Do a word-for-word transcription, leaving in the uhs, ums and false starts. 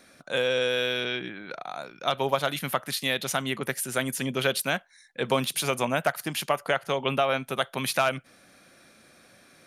albo uważaliśmy faktycznie czasami jego teksty za nieco niedorzeczne bądź przesadzone. Tak w tym przypadku, jak to oglądałem, to tak pomyślałem,